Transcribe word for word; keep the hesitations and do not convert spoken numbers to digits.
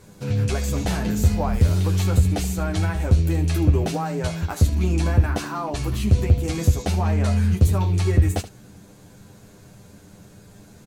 Like some kind of squire, but trust me son, I have been through the wire. I scream and I howl, but you thinking it's a choir. You tell me it is